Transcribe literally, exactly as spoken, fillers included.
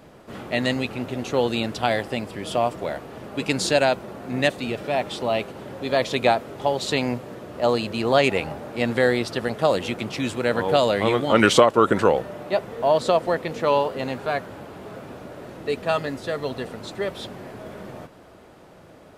and then we can control the entire thing through software. We can set up nifty effects like we've actually got pulsing L E D lighting in various different colors. You can choose whatever well, color you want. Under software control. Yep, all software control, and in fact, they come in several different strips.